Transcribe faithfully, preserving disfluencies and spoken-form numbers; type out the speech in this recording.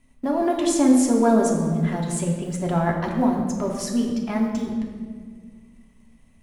No one understands so well as a woman how to say things that are, at once, both sweet and deep.